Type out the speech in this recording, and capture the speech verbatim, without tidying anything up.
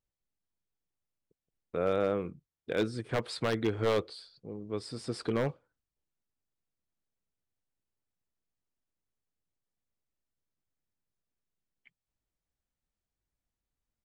Ähm, also ich habe es mal gehört. Was ist das genau?